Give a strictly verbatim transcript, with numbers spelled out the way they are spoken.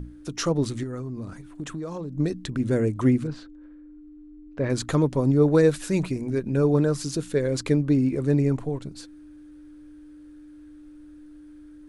the troubles of your own life, which we all admit to be very grievous, there has come upon you a way of thinking that no one else's affairs can be of any importance.